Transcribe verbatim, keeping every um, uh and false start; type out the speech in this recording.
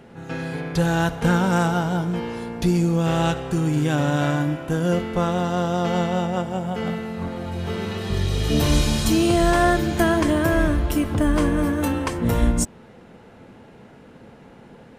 Datang di waktu yang tepat. Di antara kita